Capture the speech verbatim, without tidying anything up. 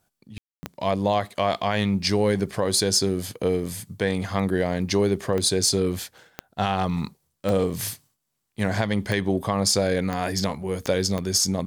I like, I, I enjoy the process of, of being hungry. I enjoy the process of, um, of, you know, having people kind of say, nah, he's not worth that. He's not this, he's not